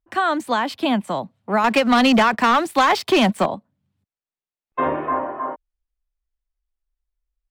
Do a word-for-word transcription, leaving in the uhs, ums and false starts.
com slash cancel. rocketmoney.com slash cancel.